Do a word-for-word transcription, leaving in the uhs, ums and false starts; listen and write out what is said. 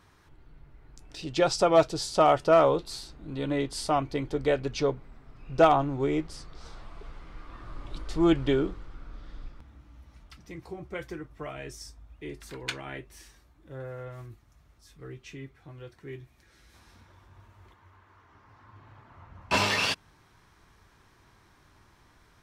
if you're just about to start out and you need something to get the job done with, it would do. I think compared to the price, it's alright. Um, it's very cheap, one hundred quid.